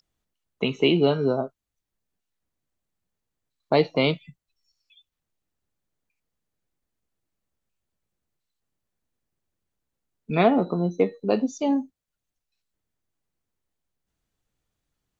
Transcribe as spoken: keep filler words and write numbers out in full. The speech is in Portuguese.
Tem seis anos, ó. Faz tempo. Não, eu comecei a faculdade esse ano.